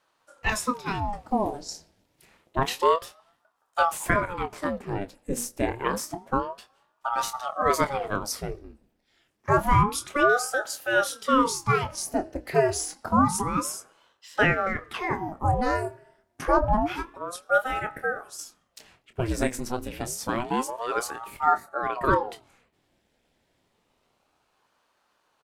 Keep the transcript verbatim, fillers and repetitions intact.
Erster Teil. Groß. Dort steht, Infekt einer Krankheit ist der erste Punkt, wir müssen die Ursache herausfinden. Proverbs twenty-six verse two states that the curse causeless, so term or no problem happens without a curse. Sprüche sechsundzwanzig Vers zwei lesen wir, dass ein Fluch ohne Grund